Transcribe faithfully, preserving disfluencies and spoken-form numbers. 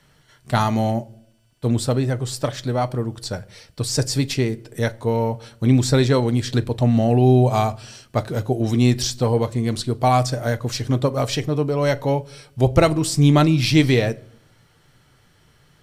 Kámo, to musela být jako strašlivá produkce. To se cvičit, jako, oni museli, že jo, oni šli po tom molu a pak jako uvnitř toho Buckinghamského paláce a jako všechno to, a všechno to bylo jako opravdu snímaný živě.